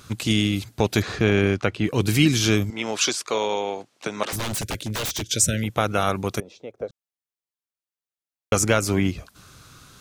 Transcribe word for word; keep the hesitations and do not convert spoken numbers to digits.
po tych takiej odwilży, mimo wszystko ten marznący taki deszczyk czasami pada, albo ten śnieg też z gazu i